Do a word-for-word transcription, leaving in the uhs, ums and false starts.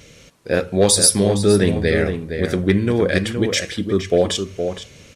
There was a small building there, with a window at which people bought